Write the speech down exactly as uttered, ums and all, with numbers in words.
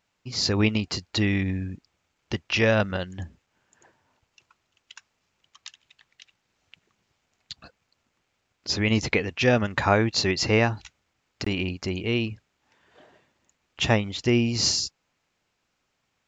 So we need to do the German So we need to get the German code, so it's here, D E D E, change these